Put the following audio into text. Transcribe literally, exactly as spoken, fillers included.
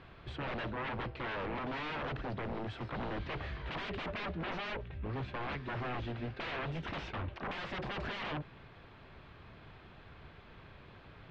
Ils sont d'abord avec euh, le maire, le président de l'émission communauté. Frédéric Laporte, bonjour. Bonjour Frédéric, bonjour aux auditeurs et auditrices. Comment cette rentrée?